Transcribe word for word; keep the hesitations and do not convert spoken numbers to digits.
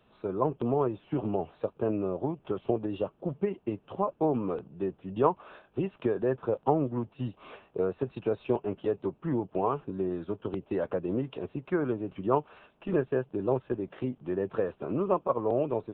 lentement et sûrement. Certaines routes sont déjà coupées et trois hommes d'étudiants risquent d'être engloutis. Euh, cette situation inquiète au plus haut point les autorités académiques ainsi que les étudiants qui ne cessent de lancer des cris de détresse. Nous en parlons dans ce